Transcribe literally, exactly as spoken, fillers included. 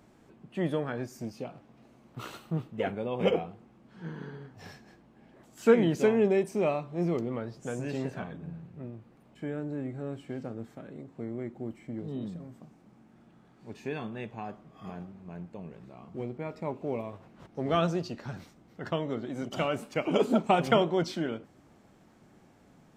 剧中还是私下？两个都会吧。生你生日那一次啊，那次我觉得蛮蛮精彩的。嗯，去安这里看到学长的反应，回味过去有什么想法？嗯、我学长那趴蛮蛮动人的啊。我的被他跳过了，我们刚刚是一起看，刚刚我就一直跳一直跳，他跳过去了。